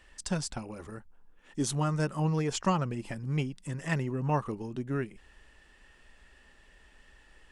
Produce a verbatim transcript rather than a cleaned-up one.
This test, however, is one that only astronomy can meet in any remarkable degree.